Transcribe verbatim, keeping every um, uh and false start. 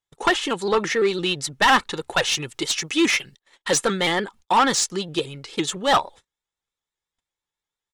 The question of luxury leads back to the question of distribution. Has the man honestly gained his wealth?